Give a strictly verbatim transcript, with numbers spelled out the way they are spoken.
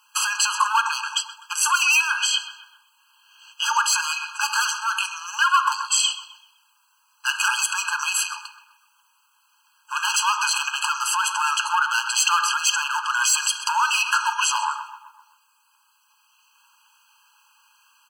sense of coordinates. Three years. You would say that guy's working miracles. That guy's Baker Mayfield. Well, next month is going to become the first Browns quarterback to start three straight openers since Bernie Kosar.